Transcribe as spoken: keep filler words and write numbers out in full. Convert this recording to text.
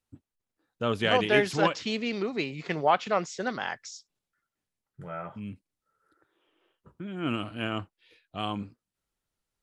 That was the no, idea. There's it's a what... T V movie. You can watch it on Cinemax. Wow. Hmm. I don't know. Yeah. Um,